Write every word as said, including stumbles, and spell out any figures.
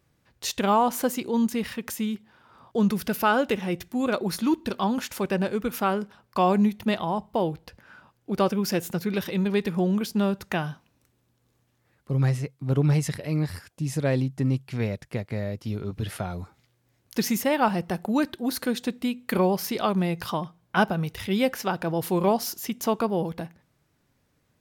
Die Strassen waren unsicher und auf den Feldern haben die Bauern aus lauter Angst vor diesen Überfällen gar nichts mehr angebaut. Und daraus hat es natürlich immer wieder Hungersnöte gegeben. Warum haben, sie, warum haben sich eigentlich die Israeliten nicht gewehrt gegen diese Überfälle? Der Sisera hatte eine gut ausgerüstete, grosse Armee gehabt, eben mit Kriegswagen, die von Ross gezogen wurden.